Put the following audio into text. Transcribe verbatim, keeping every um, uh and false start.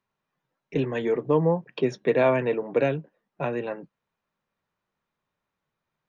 el mayordomo, que esperaba en el umbral, adelantó